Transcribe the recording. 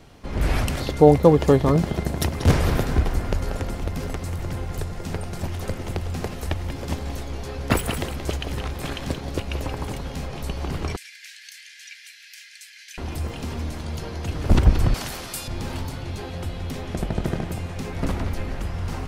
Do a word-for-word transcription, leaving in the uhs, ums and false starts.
Spawn kill me three times.